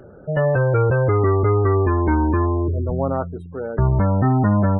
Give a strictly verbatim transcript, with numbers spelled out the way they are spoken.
and the one octave spread.